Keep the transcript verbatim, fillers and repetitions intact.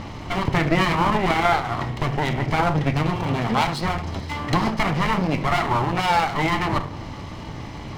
Entender hoy a, porque estaba platicando con mi Marcia, vas a extranjeros en Nicaragua, una, ella